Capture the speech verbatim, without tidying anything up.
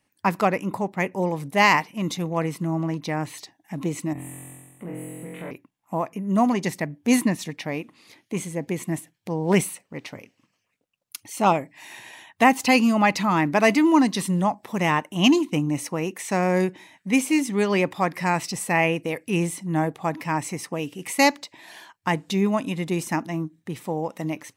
I've got to incorporate all of that into what is normally just a business retreat, or normally just a business retreat. This is a business bliss retreat. So that's taking all my time, but I didn't want to just not put out anything this week. So this is really a podcast to say there is no podcast this week, except I do want you to do something before the next